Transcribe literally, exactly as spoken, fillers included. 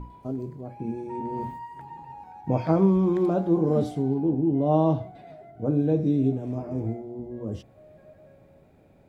الرحيم محمد رسول الله والذين معه